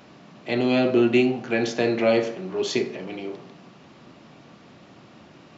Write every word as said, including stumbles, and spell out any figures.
N O L Building Grandstand Drive and Rosyth Avenue